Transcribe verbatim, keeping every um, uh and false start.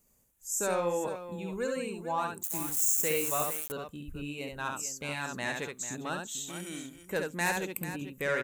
So you really want to save up the P P and not spam magic too much, because magic can be very